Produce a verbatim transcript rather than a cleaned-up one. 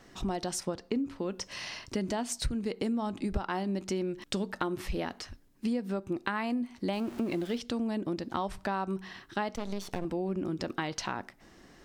Nochmal das Wort Input, denn das tun wir immer und überall mit dem Druck am Pferd. Wir wirken ein, lenken in Richtungen und in Aufgaben, reiterlich am Boden und im Alltag.